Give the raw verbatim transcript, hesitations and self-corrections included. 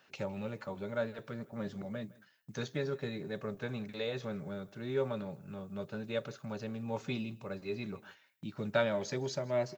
que a uno le causan gracia, pues como en su momento. Entonces pienso que de pronto en inglés o en, o en otro idioma no, no, no tendría pues como ese mismo feeling, por así decirlo. Y contame, ¿a vos te gusta más